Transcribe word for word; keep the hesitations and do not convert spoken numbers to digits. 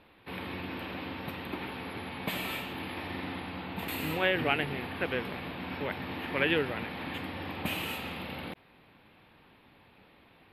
我也软的很，特别软，出来出来就是软的。